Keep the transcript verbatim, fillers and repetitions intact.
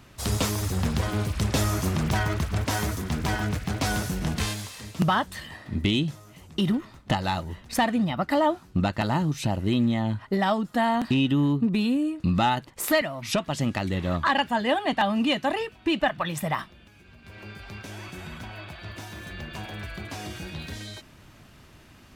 Bat. Bi. Hiru. Talau. Sardina, bakalau. Bakalau, sardina. Lauta. Hiru. Bi. Bat. Zero. Sopasen kaldero. Arratsaldeon eta ongi etorri Piperpolizera.